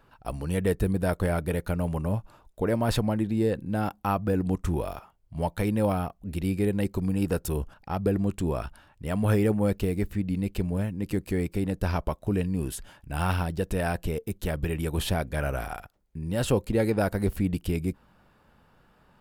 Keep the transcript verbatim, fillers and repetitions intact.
Amu nĩendete mĩthako ya ngerekano mũno, kũrĩa macemanirie na Abel Mutua. Mwaka-inĩ wa ngiri igĩrĩ na ikũmi na ithatũ, Abel Mutua nĩamũheire mweke gĩbindi-inĩ kĩmwe nĩkĩo kĩoĩkaine ta Hapa Kule News, na haha njata yake ĩkĩambĩrĩria gũcangarara. Nĩacokire agĩthaka gĩbindi kĩngĩ